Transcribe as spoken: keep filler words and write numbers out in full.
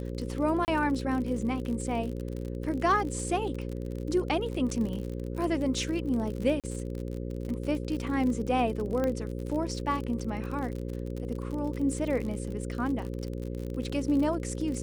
to throw my arms round his neck and say, "For God's sake, do anything to me rather than treat me like this." And fifty times a day the words are forced back into my heart by the cruel considerateness of his conduct, which gives me no excuse